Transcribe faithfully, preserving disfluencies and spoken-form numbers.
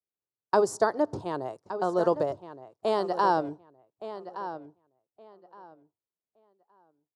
I was starting to panic a little bit. And, um, and, um, and, um,